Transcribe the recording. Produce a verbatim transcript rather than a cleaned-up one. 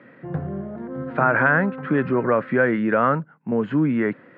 فرهنگ توی جغرافیای ایران موضوعیه